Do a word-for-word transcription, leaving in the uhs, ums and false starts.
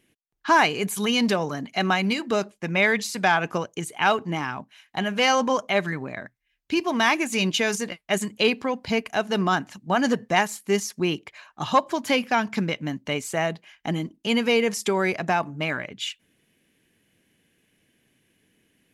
Hi, it's Lian Dolan, and my new book, The Marriage Sabbatical, is out now and available everywhere. People magazine chose it as an April pick of the month, one of the best this week. A hopeful take on commitment, they said, and an innovative story about marriage.